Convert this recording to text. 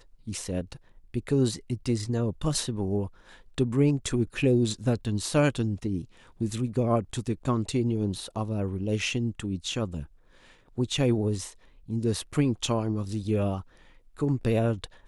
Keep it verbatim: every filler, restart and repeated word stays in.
he said, because it is now possible to bring to a close that uncertainty with regard to the continuance of our relation to each other, which I was, in the springtime of the year, compelled